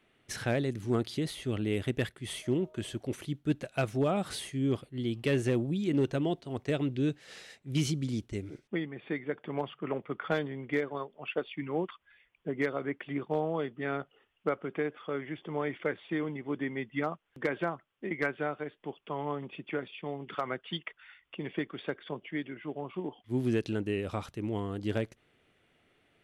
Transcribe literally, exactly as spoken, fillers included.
Israël, êtes-vous inquiet sur les répercussions que ce conflit peut avoir sur les Gazaouis et notamment en termes de visibilité? Oui, mais c'est exactement ce que l'on peut craindre. Une guerre en chasse une autre. La guerre avec l'Iran, eh bien, va peut-être justement effacer au niveau des médias Gaza. Et Gaza reste pourtant une situation dramatique qui ne fait que s'accentuer de jour en jour. Vous, vous êtes l'un des rares témoins directs